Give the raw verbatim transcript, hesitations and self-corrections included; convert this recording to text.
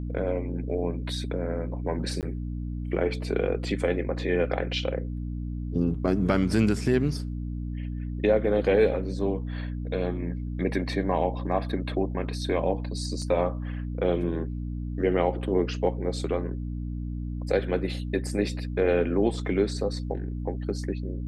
ähm, und, äh, noch mal 'n bisschen vielleicht, äh, tiefer in die Materie reinsteigen. Mhm, beim beim Sinn des Lebens? Ja, generell, also so, ähm, mit dem Thema auch nach dem Tod meintest du ja auch, dass es da ähm, wir haben ja auch drüber gesprochen, dass du dann, sage ich mal, dich jetzt nicht, äh, losgelöst hast vom vom christlichen